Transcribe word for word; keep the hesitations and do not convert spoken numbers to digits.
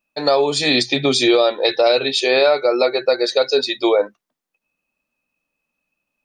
Ez zen nagusi instituzioan, eta herri xeheak aldaketak eskatzen zituen.